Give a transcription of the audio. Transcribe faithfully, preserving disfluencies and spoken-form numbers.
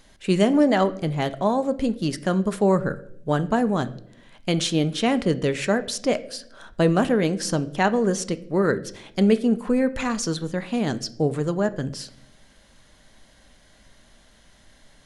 She then went out and had all the Pinkies come before her, one by one, and she enchanted their sharp sticks by muttering some cabalistic words and making queer passes with her hands over the weapons.